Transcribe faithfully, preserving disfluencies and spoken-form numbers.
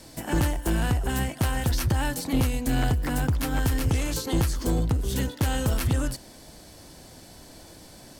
Ай, ай, ай, ай, растают снега, как мои ресницы, клубы взлетай, ловлю.